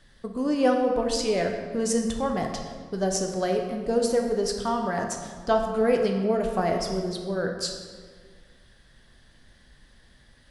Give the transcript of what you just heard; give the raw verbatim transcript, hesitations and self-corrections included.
For Gulielmo Borsier, who is in torment with us of late, and goes there with his comrades, doth greatly mortify us with his words.